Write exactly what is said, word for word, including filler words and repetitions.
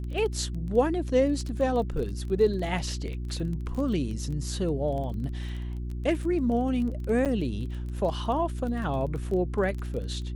It's one of those developers with elastics and pulleys and so on. Every morning early, for half an hour before breakfast,